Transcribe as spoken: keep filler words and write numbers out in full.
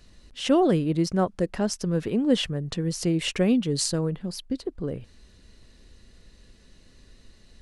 Surely it is not the custom of Englishmen to receive strangers so inhospitably.